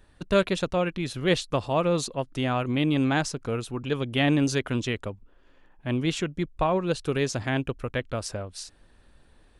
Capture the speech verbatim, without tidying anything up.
The Turkish authorities wished the horrors of the Armenian massacres would live again in Zikr and Jacob, and we should be powerless to raise a hand to protect ourselves.